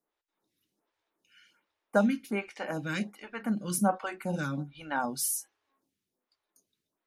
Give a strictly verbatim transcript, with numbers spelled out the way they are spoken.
Damit wirkte er weit über den Osnabrücker Raum hinaus.